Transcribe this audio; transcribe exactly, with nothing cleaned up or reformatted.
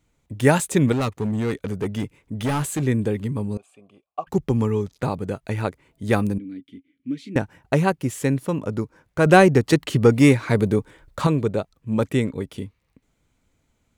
ꯒ꯭ꯌꯥꯁ ꯊꯤꯟꯕ ꯂꯥꯛꯄ ꯃꯤꯑꯣꯏ ꯑꯗꯨꯗꯒꯤ ꯒ꯭ꯌꯥꯁ ꯁꯤꯂꯤꯟꯗꯔꯒꯤ ꯃꯃꯜꯁꯤꯡꯒꯤ ꯑꯀꯨꯞꯄ ꯃꯔꯣꯜ ꯇꯥꯕꯗ ꯑꯩꯍꯥꯛ ꯌꯥꯝꯅ ꯅꯨꯡꯉꯥꯏꯈꯤ ꯫ ꯃꯁꯤꯅ ꯑꯩꯍꯥꯛꯀꯤ ꯁꯦꯟꯐꯝ ꯑꯗꯨ ꯀꯗꯥꯏꯗ ꯆꯠꯈꯤꯕꯒꯦ ꯍꯥꯏꯕꯗꯨ ꯈꯪꯕꯗ ꯃꯇꯦꯡ ꯑꯣꯏꯈꯤ ꯫